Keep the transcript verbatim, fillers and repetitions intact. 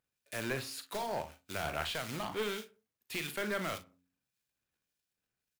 eller ska lära känna. Mm. Tillfälliga möten